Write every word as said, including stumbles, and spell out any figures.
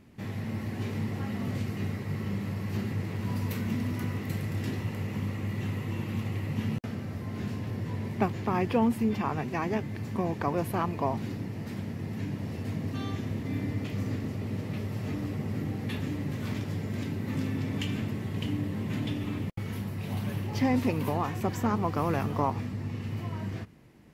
特大裝鮮橙啊，廿一個九有三個。青蘋果啊，十三個九兩個。